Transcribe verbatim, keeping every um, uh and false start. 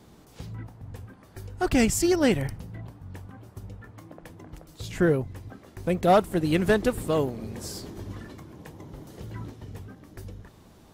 Okay, see you later. It's true. Thank God for the inventive phones.